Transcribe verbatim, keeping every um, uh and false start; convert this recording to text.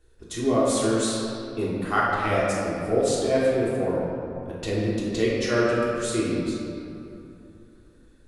The two officers in cocked hats and full staff uniform attended to take charge of the proceedings.